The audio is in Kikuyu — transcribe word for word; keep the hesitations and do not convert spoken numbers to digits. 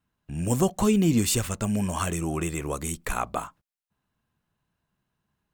Muthoko-inĩ irio cia bata mũno harĩ rũrĩrĩ rwa Gĩikamba.